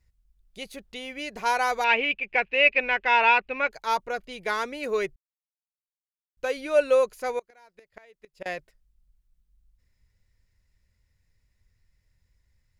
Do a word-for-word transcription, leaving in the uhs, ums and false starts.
किछु टीवी धारावाहिक कतेक नकारात्मक आ प्रतिगामी होइत तइयो लोकसभ ओकरा देखैत छथि।